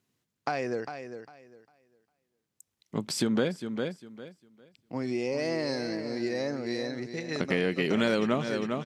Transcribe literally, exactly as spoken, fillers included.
Either. Either. Opción B. Opción B. Muy bien, muy bien, muy bien. ¿Viste? Ok, ok. Una de uno. Una de uno.